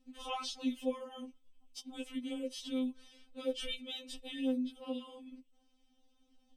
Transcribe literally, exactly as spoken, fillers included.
lastly, for with regards to uh, treatment and um,